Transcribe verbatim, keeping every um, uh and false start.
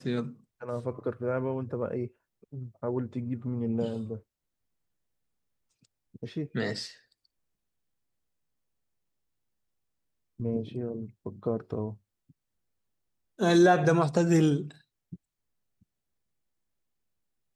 يلا. انا هفكر في لعبة وانت بقى ايه، حاول تجيب مين اللاعب ده. ماشي. ماشي. ماشي يلا فكرت اهو. اللاعب ده معتزل.